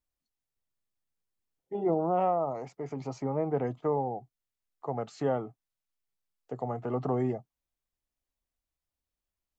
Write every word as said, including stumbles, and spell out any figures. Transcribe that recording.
Y una especialización en derecho comercial, te comenté el otro día.